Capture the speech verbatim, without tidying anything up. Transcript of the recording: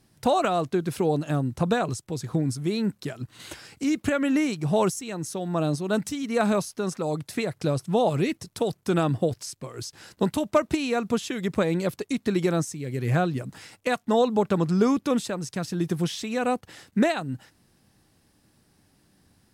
tar allt utifrån en tabellspositionsvinkel. I Premier League har sensommarens och den tidiga höstens lag tveklöst varit Tottenham Hotspurs. De toppar P L på tjugo poäng efter ytterligare en seger i helgen. ett noll borta mot Luton kändes kanske lite forcerat, men